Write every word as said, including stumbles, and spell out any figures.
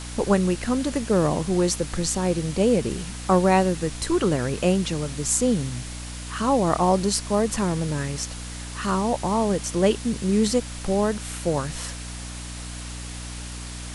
But when we come to the girl who is the presiding deity, or rather the tutelary angel of the scene, how are all discords harmonized? How all its latent music poured forth?